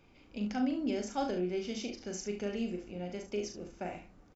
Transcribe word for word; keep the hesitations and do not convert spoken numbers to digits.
in coming years how the relationship specifically with United States will fare